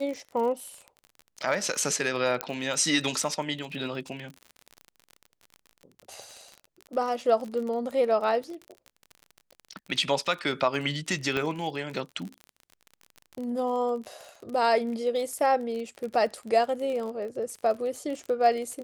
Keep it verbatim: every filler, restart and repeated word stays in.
je pense. Ah ouais, ça, ça s'élèverait à combien? Si, donc cinq cents millions, tu donnerais combien? Bah, je leur demanderai leur avis. Mais tu penses pas que par humilité, ils diraient oh non, rien, garde tout? Non, pff, bah, ils me diraient ça, mais je peux pas tout garder, en vrai, ça, c'est pas possible, je peux pas laisser